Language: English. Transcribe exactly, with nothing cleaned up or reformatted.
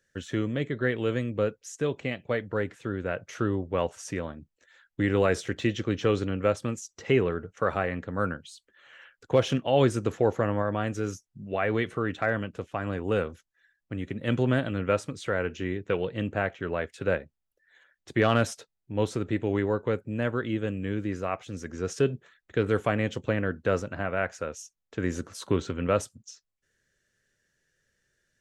who make a great living but still can't quite break through that true wealth ceiling. We utilize strategically chosen investments tailored for high-income earners. The question always at the forefront of our minds is, why wait for retirement to finally live when you can implement an investment strategy that will impact your life today? To be honest, most of the people we work with never even knew these options existed because their financial planner doesn't have access to these exclusive investments.